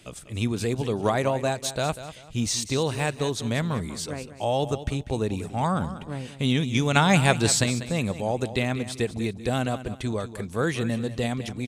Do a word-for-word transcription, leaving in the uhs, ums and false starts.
and he was able to write all that stuff, he still had those memories of right. all the people that he harmed. Right. And you, you and I have the same thing of all the damage that we had done up into our conversion and the damage we